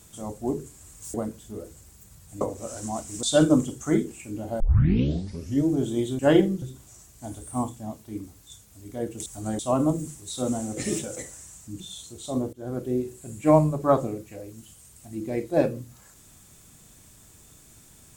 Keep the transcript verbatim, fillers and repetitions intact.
himself would, went to it. And that they might be send them to preach and to have to heal diseases, James, and to cast out demons. And he gave to and they Simon, the surname of Peter, and the son of Zebedee, and John, the brother of James, and he gave them